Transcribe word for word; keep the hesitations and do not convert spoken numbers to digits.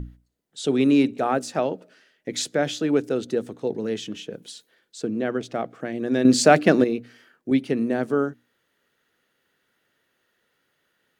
So we need God's help, especially with those difficult relationships. So never stop praying. And then secondly, we can never